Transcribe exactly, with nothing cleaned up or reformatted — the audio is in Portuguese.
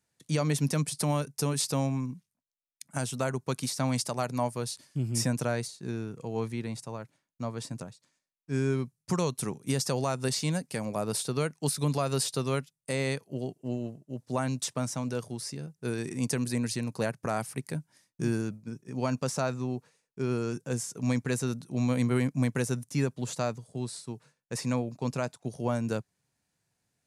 e ao mesmo tempo estão a, estão, estão a ajudar o Paquistão a instalar novas uhum. centrais, uh, ou a vir a instalar novas centrais. Uh, por outro, este é o lado da China, que é um lado assustador. O segundo lado assustador é o, o, o plano de expansão da Rússia uh, em termos de energia nuclear para a África. Uh, o ano passado uh, uma, empresa, uma, uma empresa detida pelo Estado russo assinou um contrato com o Ruanda